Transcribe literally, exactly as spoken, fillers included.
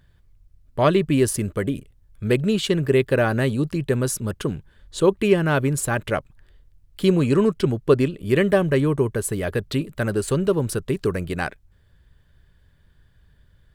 பாலிபியஸின் படி, Magnesian கிரேக்கரான Euthydemus மற்றும் சோக்டியானாவின் satrap கிமு இருநூற்று முப்பதில் இரண்டாம் டையோடோடஸை அகற்றி தனது சொந்த வம்சத்தைத் தொடங்கினார்.